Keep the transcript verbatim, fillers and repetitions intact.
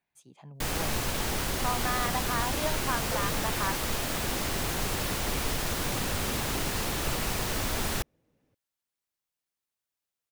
สีธนูด้วยต่อมานะคะเรื่องความรักนะคะ